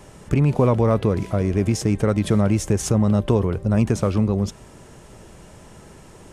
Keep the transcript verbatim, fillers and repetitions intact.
Primii colaboratori ai revistei tradiționaliste Sămănătorul, înainte să ajungă un